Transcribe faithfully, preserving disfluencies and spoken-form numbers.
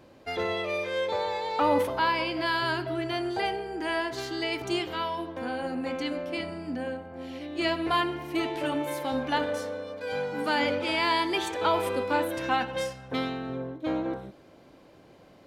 Auf einer grünen Linde schläft die Raupe mit dem Kinde. Ihr Mann fiel plumps vom Blatt, weil er nicht aufgepasst hat.